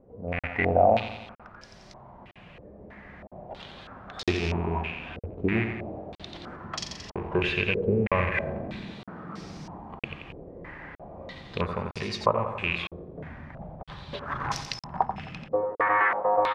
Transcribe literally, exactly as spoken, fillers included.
lateral, segundo aqui, o terceiro aqui embaixo. Então são três parafusos.